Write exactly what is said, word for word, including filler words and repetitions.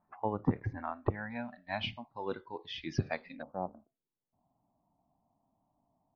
politics in Ontario and national political issues affecting the province.